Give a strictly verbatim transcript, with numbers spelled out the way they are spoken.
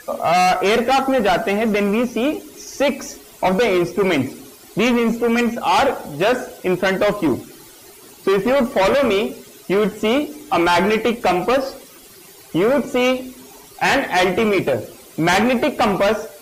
Aircraft में जाते हैं, then we C six of the instruments. These instruments are just in front of you. So if you would follow me, you would see a magnetic compass, you would see an altimeter. Magnetic compass